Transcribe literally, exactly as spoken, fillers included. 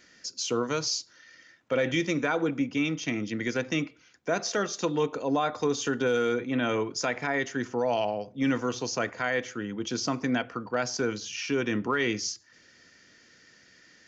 service. But I do think that would be game changing, because I think that starts to look a lot closer to, you know, psychiatry for all, universal psychiatry, which is something that progressives should embrace.